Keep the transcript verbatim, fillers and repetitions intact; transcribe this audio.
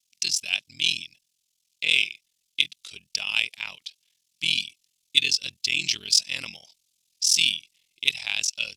does that mean? A. It could die out. B. It is a dangerous animal. C. It has a